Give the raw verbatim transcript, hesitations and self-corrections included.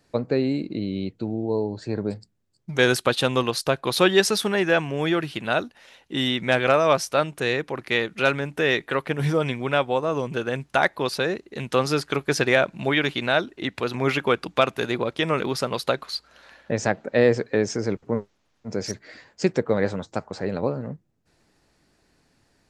Ponte ahí y tú sirve. Ve despachando los tacos. Oye, esa es una idea muy original y me agrada bastante, ¿eh? Porque realmente creo que no he ido a ninguna boda donde den tacos, ¿eh? Entonces creo que sería muy original y pues muy rico de tu parte. Digo, ¿a quién no le gustan los tacos? Exacto, es- ese es el punto. Es decir, sí te comerías unos tacos ahí en la boda, ¿no?